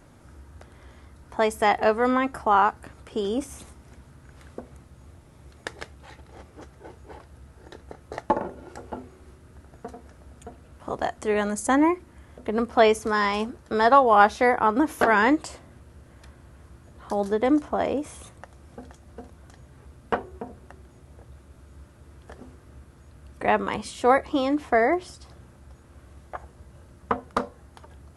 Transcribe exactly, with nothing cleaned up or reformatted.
Place that over my clock piece. Pull that through on the center. I'm going to place my metal washer on the front. Hold it in place. Grab my shorthand first.